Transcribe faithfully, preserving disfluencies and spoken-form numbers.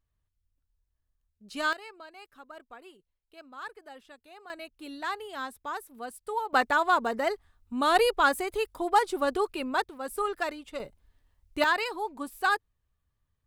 જ્યારે મને ખબર પડી કે માર્ગદર્શકે મને કિલ્લાની આસપાસ વસ્તુઓ બતાવવા બદલ મારી પાસેથી ખૂબ જ વધુ કિંમત વસૂલ કરી છે, ત્યારે હું ગુસ્સા